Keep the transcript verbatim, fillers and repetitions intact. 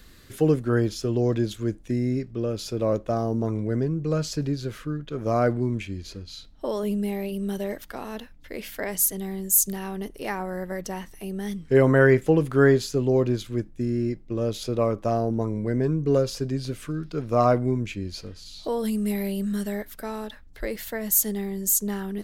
full of grace, the Lord is with thee. Blessed art thou among women. Blessed is the fruit of thy womb, Jesus. Holy Mary, Mother of God, pray for us sinners, now and at the hour of our death. Amen. Hail Mary, full of grace, the Lord is with thee. Blessed art thou among women. Blessed is the fruit of thy womb, Jesus. Holy Mary, Mother of God, pray for us sinners, now and at